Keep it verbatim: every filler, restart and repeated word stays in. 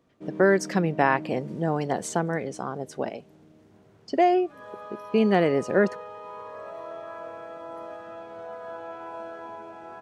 the birds coming back and knowing that summer is on its way. Today, being that it is Earth